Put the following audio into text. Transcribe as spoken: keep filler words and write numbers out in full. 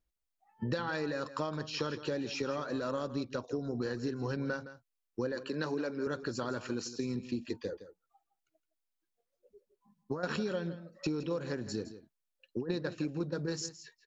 دعا إلى إقامة شركة لشراء الأراضي تقوم بهذه المهمة، ولكنه لم يركز على فلسطين في كتابه. وأخيرا تيودور هيرتزل ولد في بودابست